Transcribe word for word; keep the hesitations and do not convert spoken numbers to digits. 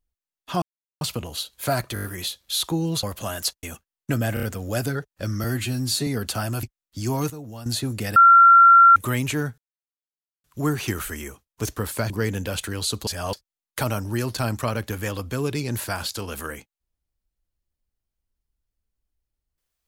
Hospitals, factories, schools, or plants. No matter the weather, emergency, or time of, you're the ones who get it. Grainger, we're here for you with professional-grade industrial supplies. Count on real-time product availability and fast delivery.